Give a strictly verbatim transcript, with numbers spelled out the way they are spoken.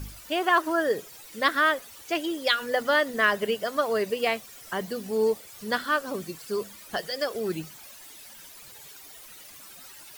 ꯍꯦ ꯔꯥꯍꯨꯜ, ꯅꯍꯥꯛ ꯆꯍꯤ ꯌꯥꯝꯂꯕ ꯅꯥꯒꯔꯤꯛ ꯑꯃ ꯑꯣꯏꯕ ꯌꯥꯏ, ꯑꯗꯨꯕꯨ ꯅꯍꯥꯛ ꯍꯧꯖꯤꯛꯁꯨ ꯐꯖꯅ ꯎꯔꯤ꯫